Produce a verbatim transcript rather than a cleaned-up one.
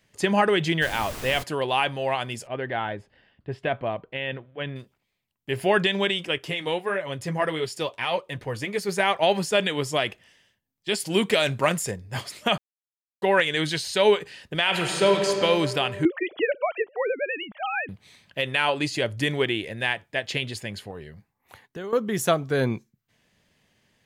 Tim Hardaway Junior out. They have to rely more on these other guys to step up. And when before Dinwiddie like came over and when Tim Hardaway was still out and Porzingis was out, all of a sudden it was like just Luka and Brunson. That was not scoring. And it was just so the Mavs were so exposed on who could get a bucket for them at any time. And now at least you have Dinwiddie, and that that changes things for you. There would be something